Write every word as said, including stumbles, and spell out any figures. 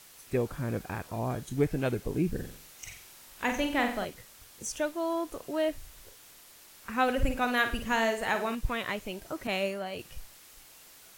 still kind of at odds with another believer? I think I've like struggled with how to think on that, because at one point I think, okay, like